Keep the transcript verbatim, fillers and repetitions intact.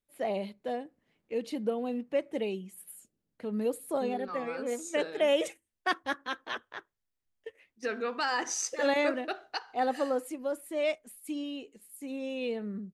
certa, eu te dou um M P três. Que o meu sonho era ter um Nossa, M P três. jogou baixo. Você lembra? Ela falou: se você, se, se